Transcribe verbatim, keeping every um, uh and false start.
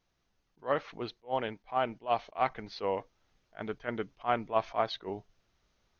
Roaf was born in Pine Bluff, Arkansas, and attended Pine Bluff High School.